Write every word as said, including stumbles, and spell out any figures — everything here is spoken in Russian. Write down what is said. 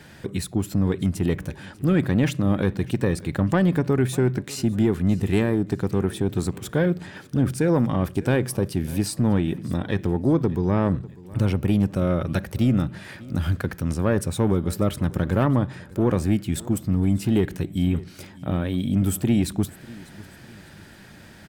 искусственного интеллекта. Ну и, конечно, это китайские компании, которые все это к себе внедряют и которые все это запускают. Ну и в целом в Китае, кстати, весной этого года была даже принята доктрина, как это называется, особая государственная программа по развитию искусственного интеллекта и, и индустрии искусственного